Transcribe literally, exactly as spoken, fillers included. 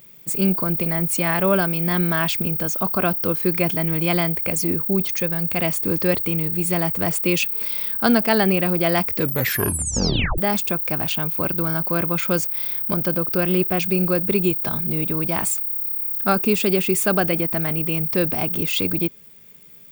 Az inkontinenciáról, ami nem más, mint az akarattól függetlenül jelentkező húgycsövön keresztül történő vizeletvesztés, annak ellenére, hogy a legtöbb esetben csak kevesen fordulnak orvoshoz, mondta dr. Lépes-Bingold Brigitta, nőgyógyász. A Késegyesi Szabadegyetemen idén több egészségügyi